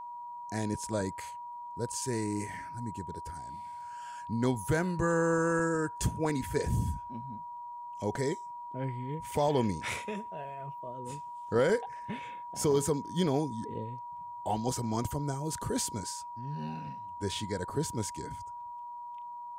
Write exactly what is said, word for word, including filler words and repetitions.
and it's like, let's say, let me give it a time. November twenty-fifth. Mm-hmm. Okay? Okay. Follow me. I am following. Right? So it's, um, you know, yeah. almost a month from now is Christmas. Mm. Does she get a Christmas gift?